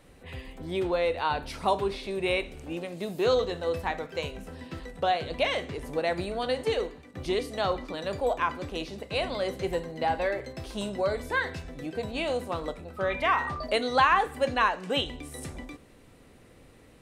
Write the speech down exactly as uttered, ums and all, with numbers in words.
You would uh, troubleshoot it, even do build and those type of things. But again, it's whatever you want to do. Just know clinical applications analyst is another keyword search you could use when looking for a job. And last but not least,